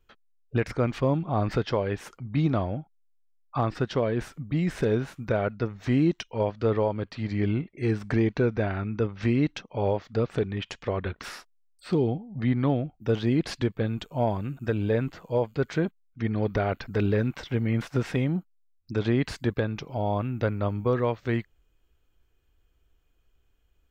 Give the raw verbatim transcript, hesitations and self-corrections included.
Let's confirm answer choice B now. Answer choice B says that the weight of the raw material is greater than the weight of the finished products. So we know the rates depend on the length of the trip. We know that the length remains the same. The rates depend on the number of vehicles.